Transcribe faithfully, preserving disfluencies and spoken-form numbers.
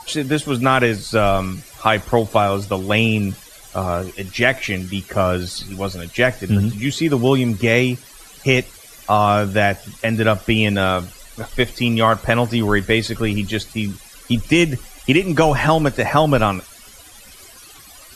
this was not as um, high profile as the Lane uh, ejection because he wasn't ejected. Mm-hmm. But did you see the William Gay hit uh, that ended up being a fifteen-yard penalty where he basically he just he he did he didn't go helmet to helmet on